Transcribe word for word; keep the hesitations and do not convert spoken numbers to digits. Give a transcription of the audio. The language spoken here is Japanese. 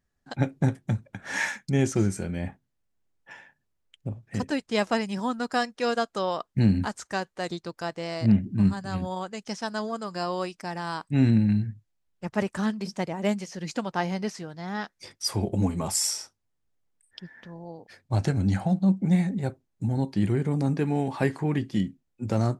ね、そうですよね。そうえ、かといってやっぱり日本の環境だとうん、暑かったりとかうん、で、おうん、うん。花もね、華奢なものが多いから、うん、やっぱり管理したりアレンジする人も大変ですよね。そう思います。きっと。まあでも日本のね、や、ものっていろいろ何でもハイクオリティだな